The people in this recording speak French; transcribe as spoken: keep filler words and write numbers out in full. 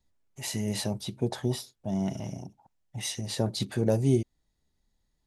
Et c'est, c'est un petit peu triste, mais mais c'est c'est un petit peu la vie.